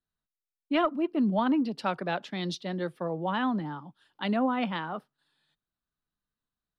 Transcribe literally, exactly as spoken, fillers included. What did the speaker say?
Yeah, we've been wanting to talk about transgender for a while now. I know I have.